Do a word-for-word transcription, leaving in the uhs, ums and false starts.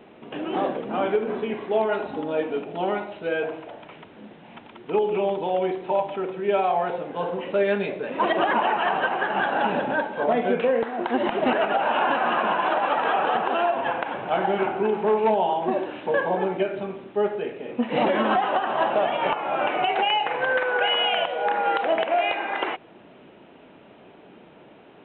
Now, I didn't see Florence tonight, but Florence said Bill Jones always talks for three hours and doesn't say anything. So Thank you very much. I'm going to prove her wrong, so come and get some birthday cake.